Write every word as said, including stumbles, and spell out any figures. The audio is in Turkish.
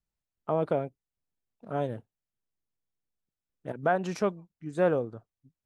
Ama kanka aynen. Ya bence çok güzel oldu.